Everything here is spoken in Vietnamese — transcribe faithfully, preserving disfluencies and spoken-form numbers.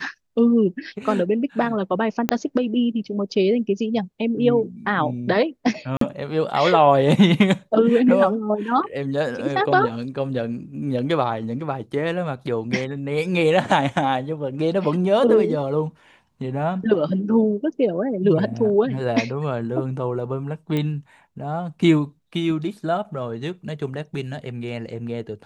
Ừ, còn ở bên Big Bang là có bài Fantastic Baby thì chúng nó chế thành cái gì nhỉ, em Ừ, yêu ừ. ảo đấy. Ờ, em yêu ảo lòi Ừ, em yêu đúng ảo không? rồi đó. Em nhớ Chính em xác công đó. nhận công nhận những cái bài những cái bài chế đó, mặc dù nghe nó nghe, nghe nó hài hài nhưng mà nghe nó vẫn nhớ tới bây Ừ, giờ luôn. Gì đó. lửa hận thù các kiểu ấy, lửa Dạ, hận thù ấy. hay là đúng rồi, lương thù là bên Blackpink đó, Kill Kill This Love rồi trước, nói chung Blackpink đó em nghe là em nghe từ